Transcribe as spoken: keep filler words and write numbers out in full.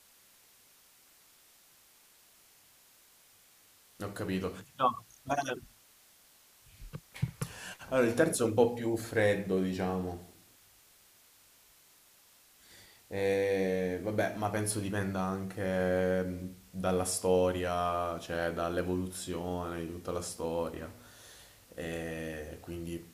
Ho capito. No, eh, allora, il terzo è un po' più freddo, diciamo. E, vabbè, ma penso dipenda anche mh, dalla storia, cioè dall'evoluzione di tutta la storia. E quindi